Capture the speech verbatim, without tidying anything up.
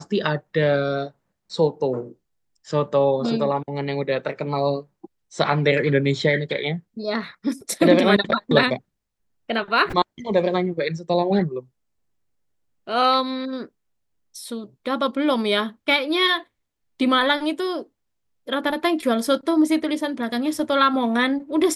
pasti ada soto. Soto, soto Hmm, Lamongan yang udah terkenal seantero Indonesia ini kayaknya. ya, Udah di pernah nyobain mana-mana. belum, Kak? Kenapa? Kemarin udah pernah nyobain soto Lamongan belum? Em, sudah apa belum ya? Kayaknya di Malang itu rata-rata yang jual soto mesti tulisan belakangnya soto Lamongan. Udah